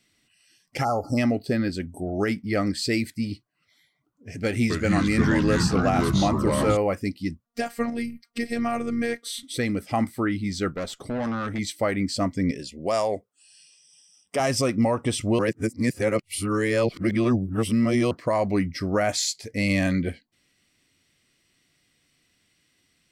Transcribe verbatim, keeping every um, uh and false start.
Kyle Hamilton is a great young safety, but he's but been he's on the injury on list the last month or so. I think you definitely get him out of the mix. Same with Humphrey. He's their best corner. He's fighting something as well. Guys like Marcus Will, regular meal, probably dressed and